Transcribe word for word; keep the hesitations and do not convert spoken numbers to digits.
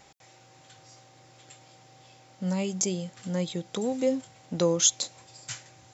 найди на ютубе дождь